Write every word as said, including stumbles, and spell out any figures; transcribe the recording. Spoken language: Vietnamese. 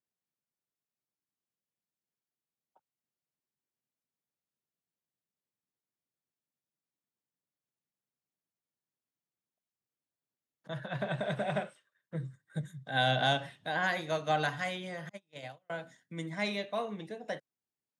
Ờ, ờ, à, hay, gọi gọi là, hay hay ghẹo, rồi mình hay có mình có cái tật